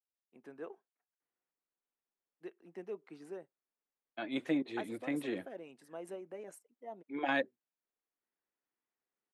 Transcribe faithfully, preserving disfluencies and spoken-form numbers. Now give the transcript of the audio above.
Entendeu? De, entendeu o que eu quis dizer? Ah, entendi, As histórias entendi. são diferentes, mas a ideia sempre é a mesma. Mas...